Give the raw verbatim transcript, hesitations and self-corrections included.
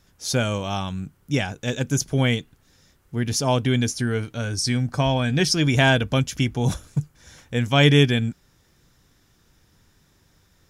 So, um, yeah, at, at this point, we're just all doing this through a, a Zoom call. And initially we had a bunch of people invited, and